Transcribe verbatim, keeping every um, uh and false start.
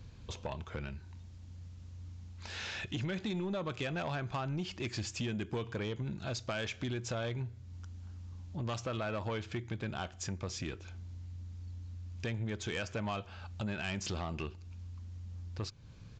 ausbauen können. Ich möchte Ihnen nun aber gerne auch ein paar nicht existierende Burggräben als Beispiele zeigen und was da leider häufig mit den Aktien passiert. Denken wir zuerst einmal an den Einzelhandel. Das